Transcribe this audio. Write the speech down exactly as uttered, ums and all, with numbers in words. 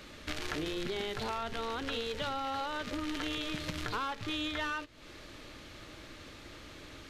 নিয়ে ধরণীর ধুলি আছিয়া